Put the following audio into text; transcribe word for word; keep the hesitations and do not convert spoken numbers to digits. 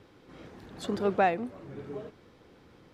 Het stond er ook bij.